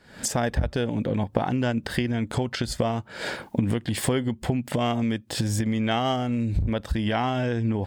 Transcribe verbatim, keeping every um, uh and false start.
Zeit hatte und auch noch bei anderen Trainern, Coaches war und wirklich vollgepumpt war mit Seminaren, Material, Know-how